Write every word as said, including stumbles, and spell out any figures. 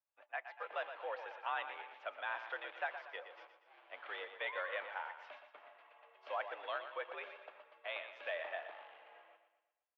Expert-led courses I need to master new tech skills and create bigger impacts, so I can learn quickly and stay ahead.